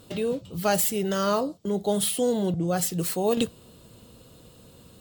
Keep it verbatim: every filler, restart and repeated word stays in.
vacinal no consumo do ácido fólico.